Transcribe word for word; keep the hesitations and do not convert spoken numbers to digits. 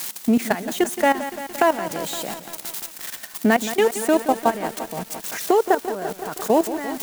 Механическое проводящее. Начнем все по порядку. Что такое покровное